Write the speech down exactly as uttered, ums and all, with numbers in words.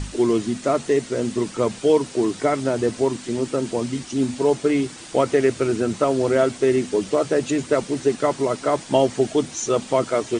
maculozitate, pentru că porcul, carnea de porc ținută în condiții improprii, poate reprezenta un real pericol. Toate acestea puse cap la cap m-au făcut să fac asociația.